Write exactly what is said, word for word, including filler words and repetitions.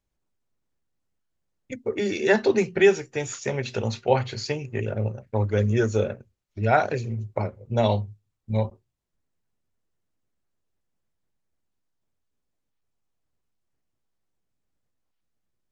E, e é toda empresa que tem sistema de transporte assim, que ela organiza viagem? Pa- Não, não.